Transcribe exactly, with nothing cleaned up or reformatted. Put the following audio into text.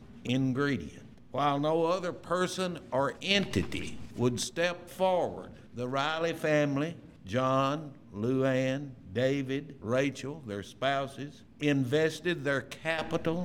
ingredient. While no other person or entity would step forward, the Riley family, John, Luann, David, Rachel, their spouses, invested their capital